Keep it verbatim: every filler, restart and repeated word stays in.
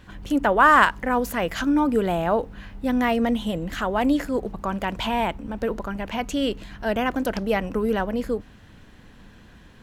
เพียงแต่ว่าเราใส่ข้างนอกอยู่แล้วยังไงมันเห็นค่ะว่านี่คืออุปกรณ์การแพทย์มันเป็นอุปกรณ์การแพทย์ที่เออได้รับการจดทะเบียนรู้อยู่แล้วว่านี่คือ